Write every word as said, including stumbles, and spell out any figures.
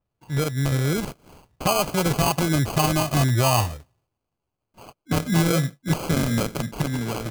Good news. Tell us what is happening in China and why. It may be saying that continually